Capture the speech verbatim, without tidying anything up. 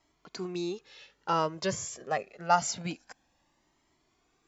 to me um just like last week